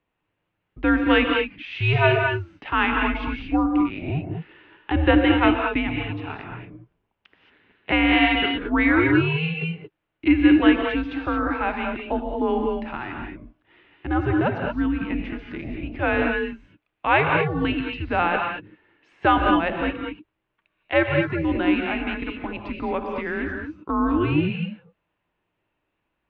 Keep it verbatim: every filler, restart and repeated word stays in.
There's like, like she has time when she's working, and then they have family time. And rarely is it like just her having alone time. And I was like, that's really interesting, because I relate to that somewhat. Like, like every single night I make it a point to go upstairs early